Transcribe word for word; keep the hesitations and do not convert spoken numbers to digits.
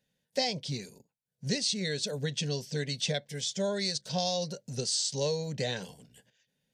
Thank you. This year's original thirty chapter story is called The Slow Down.